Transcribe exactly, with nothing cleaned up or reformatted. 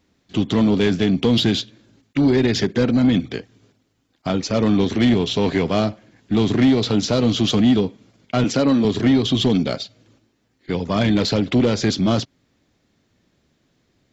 Tu trono desde entonces, tú eres eternamente. Alzaron los ríos, oh Jehová, los ríos alzaron su sonido, alzaron los ríos sus ondas. Jehová en las alturas es más